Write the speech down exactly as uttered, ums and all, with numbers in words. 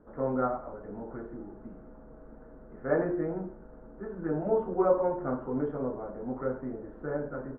stronger our democracy will be. If anything, this is the most welcome transformation of our democracy in the sense that it